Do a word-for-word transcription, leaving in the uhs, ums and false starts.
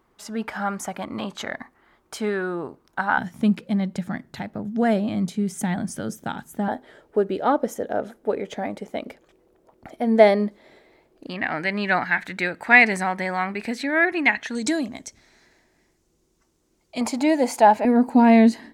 to become second nature, to uh, think in a different type of way and to silence those thoughts that would be opposite of what you're trying to think. And then, you know, then you don't have to do it quiet as all day long because you're already naturally doing it. And to do this stuff, it requires